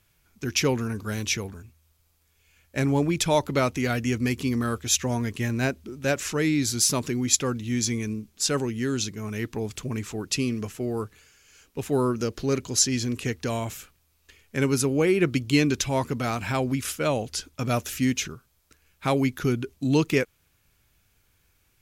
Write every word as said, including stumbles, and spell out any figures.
their children and grandchildren. And when we talk about the idea of making America strong again, that that phrase is something we started using in several years ago in April of twenty fourteen before before the political season kicked off. And it was a way to begin to talk about how we felt about the future, how we could look at